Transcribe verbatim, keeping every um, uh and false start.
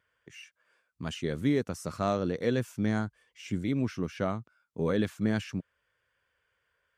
מה שיביא את השכר ל-אלף מאה שבעים ושלוש או אלף מאה שמונים.